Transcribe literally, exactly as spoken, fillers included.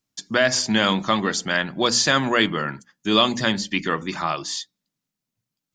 His best-known congressman was Sam Rayburn, the longtime Speaker of the House.